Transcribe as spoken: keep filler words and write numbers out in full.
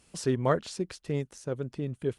See, March sixteenth, seventeen fifty.